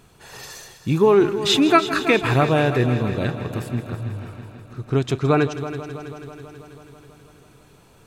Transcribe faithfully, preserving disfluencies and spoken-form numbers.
이걸 심각하게 바라봐야 되는 건가요? 어떻습니까? 그, 그렇죠. 그간의